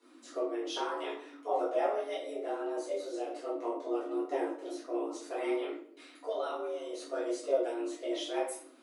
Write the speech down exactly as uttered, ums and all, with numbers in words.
Скобенчання позбавлення danas izuzetno popularno teatarsko ostvarenje. Kulavu je iskoristio danski švec